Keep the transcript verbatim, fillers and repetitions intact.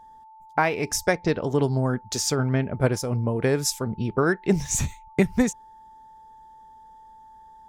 I expected a little more discernment about his own motives from Ebert in this in this